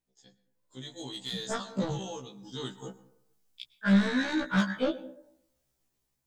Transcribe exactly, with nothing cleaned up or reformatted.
그리고 이게 어, 삼 개월은 무료일걸? 아, 아, 그래?